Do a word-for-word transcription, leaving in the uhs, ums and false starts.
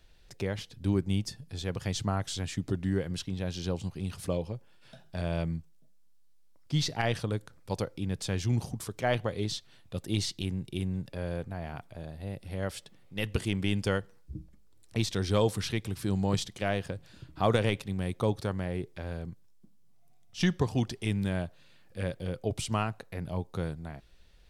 Kerst, doe het niet. Ze hebben geen smaak, ze zijn super duur en misschien zijn ze zelfs nog ingevlogen. Um, kies eigenlijk wat er in het seizoen goed verkrijgbaar is. Dat is in, in uh, nou ja, uh, herfst, net begin winter. Is er zo verschrikkelijk veel moois te krijgen. Hou daar rekening mee, kook daarmee. Um, supergoed in uh, uh, uh, op smaak en ook uh, nou ja,